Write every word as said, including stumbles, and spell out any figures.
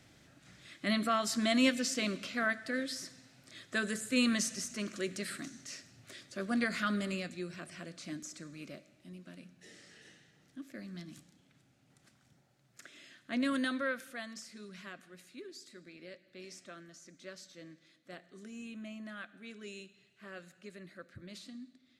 and involves many of the same characters, though the theme is distinctly different. So I wonder how many of you have had a chance to read it. Anybody? Not very many. I know a number of friends who have refused to read it based on the suggestion that Lee may not really have given her permission